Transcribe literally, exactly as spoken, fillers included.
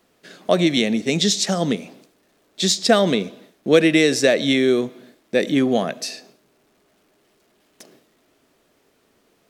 I'll give you anything. Just tell me. Just tell me what it is that you that you want.